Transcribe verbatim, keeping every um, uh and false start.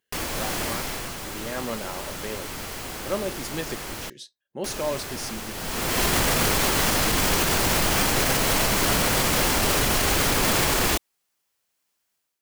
The Amro now available. But unlike these mythic creatures, most scholars concede that